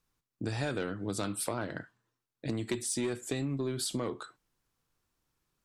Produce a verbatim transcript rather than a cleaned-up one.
The heather was on fire, and you could see a thin blue smoke.